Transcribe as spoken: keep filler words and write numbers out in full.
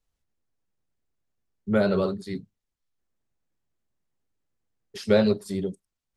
اشمعنى بقى الجزيرة؟ اشمعنى الجزيرة؟